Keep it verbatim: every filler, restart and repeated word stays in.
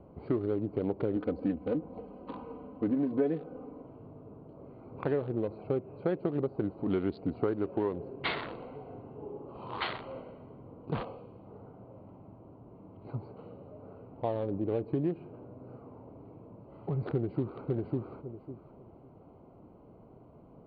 شوف هنا جبت مكة جبت خمسين فاهم. ودي بالنسبة لي حاجة واحدة ناقصة، شوية شوية شغل بس للريست، شوية للفور ارمز. تعالى نعمل دي لغاية فينيش ونسخن نشوف نشوف نشوف